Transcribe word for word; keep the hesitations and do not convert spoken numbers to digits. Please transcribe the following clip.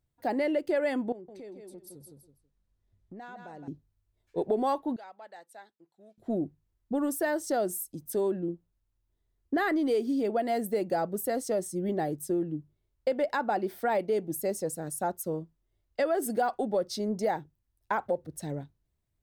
ka n'elekere mbụ nke ụtụtụ. N'abalị, okpomọkụ ga-agbadata nke ukwuu bụrụ Celsius itoolu. Naanị n'ehihie Wednesday ga-abụ Celsius iri na itoolu, ebe abalị Friday bụ Celsius asatọ, ewezụga ụbọchị ndị a akpọpụtara.